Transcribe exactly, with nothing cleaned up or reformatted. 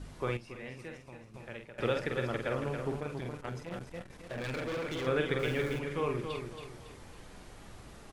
coincidencias con caricaturas que te marcaron un poco en tu infancia. También recuerdo que yo de pequeño vi mucho Lucha.